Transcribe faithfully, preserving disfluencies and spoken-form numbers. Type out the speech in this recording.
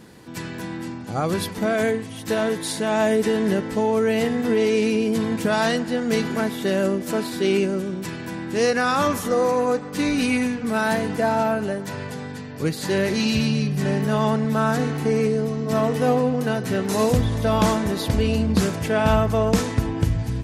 I was perched outside in the pouring rain, trying to make myself a sail. Then I'll float to you, my darling, with the evening on my tail. Although not the most honest means of travel,